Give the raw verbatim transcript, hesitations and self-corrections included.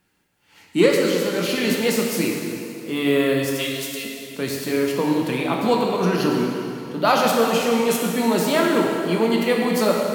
Если же совершились месяцы э, стелести, то есть э, что внутри, а плод обнаружили живым, то даже если он еще не ступил на землю, его не требуется